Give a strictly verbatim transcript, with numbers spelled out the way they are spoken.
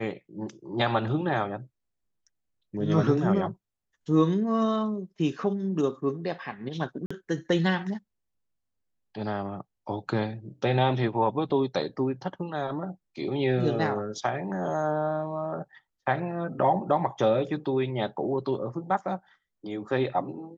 Thì nhà mình hướng nào vậy? Người nhà mình hướng nào vậy? Hướng hướng ờ, thì không được hướng đẹp hẳn nhưng mà cũng được Tây, Tây Nam nhé. Tây Nam á. Ok, Tây Nam thì phù hợp với tôi, tại tôi thích hướng Nam á, kiểu như Hướng nào? sáng ờ, sáng đón đón mặt trời á, chứ tôi nhà cũ của tôi ở hướng Bắc á, nhiều khi ẩm